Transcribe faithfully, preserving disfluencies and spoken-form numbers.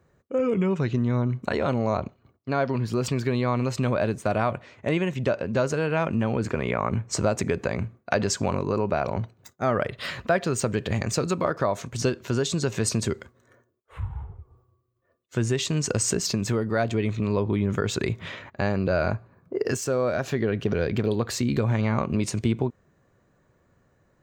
I don't know if I can yawn. I yawn a lot. Now everyone who's listening is going to yawn unless Noah edits that out. And even if he do- does edit it out, Noah's going to yawn. So that's a good thing. I just won a little battle. All right. Back to the subject at hand. So it's a bar crawl for phys- physician's assistants who are, physician's assistants who are graduating from the local university. And uh, so I figured I'd give it a, give it a look-see, go hang out and meet some people.